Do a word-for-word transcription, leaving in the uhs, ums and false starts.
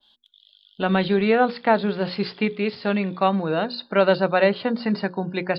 La majoria dels casos de cistitis són incòmodes, però desapareixen sense complicacions.